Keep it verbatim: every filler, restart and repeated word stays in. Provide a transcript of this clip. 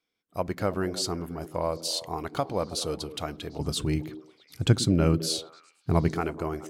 I'll be covering some of my thoughts on a couple episodes of Timetable this week. I took some notes, and I'll be kind of going